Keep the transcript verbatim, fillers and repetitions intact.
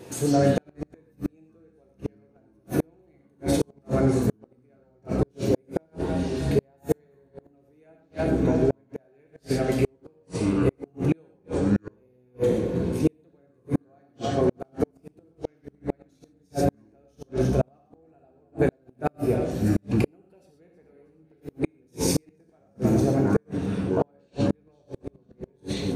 fundamentalmente el cimiento de cualquier organización, en este caso una organización que hace unos días, probablemente ayer, si no me equivoco, cumplió ciento cuarenta y cinco años. Por lo tanto, ciento cuarenta y cinco años siempre se ha comentado sobre el trabajo, la labor de la militancia, que nunca se ve, pero es imprescindible, se siente para precisamente